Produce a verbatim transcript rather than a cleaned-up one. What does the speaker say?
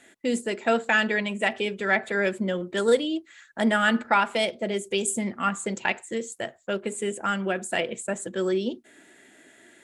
who's the co-founder and executive director of Knowbility, a nonprofit that is based in Austin, Texas, that focuses on website accessibility.